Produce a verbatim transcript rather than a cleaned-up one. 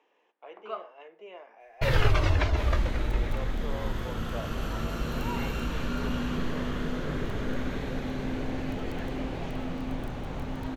I think Kau... I think I, I, I